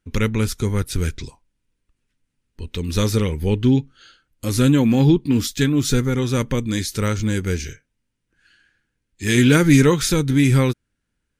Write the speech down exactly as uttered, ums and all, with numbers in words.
prebleskovať svetlo. Potom zazrel vodu a za ňou mohutnú stenu severozápadnej strážnej veže. Jej ľavý roh sa dvíhal